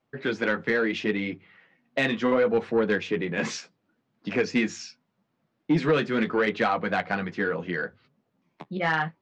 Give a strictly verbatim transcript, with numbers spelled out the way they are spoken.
characters that are very shitty and enjoyable for their shittiness, because he's he's really doing a great job with that kind of material here. Yeah,